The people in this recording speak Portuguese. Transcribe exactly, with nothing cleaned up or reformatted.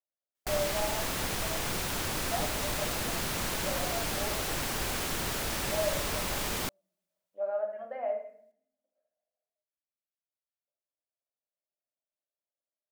Jogava até no D S.